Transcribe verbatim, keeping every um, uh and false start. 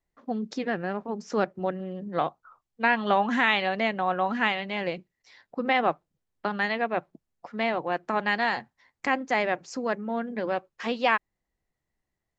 คงคิดแบบนั้นว่าคงสวดมนต์หรอนั่งร้องไห้แล้วแน่นอนร้องไห้แล้วแน่เลยคุณแม่แบบตอนนั้นก็แบบคุณแม่บอกว่าตอนนั้นอ่ะกั้นใจแบบสวดมนต์หรือแบบพยายาม